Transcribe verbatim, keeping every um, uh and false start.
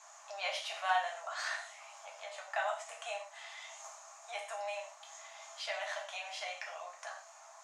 אם יש תשובה לנו, יש שם כמה פתקים יתומים שמחכים שיקראו אותם.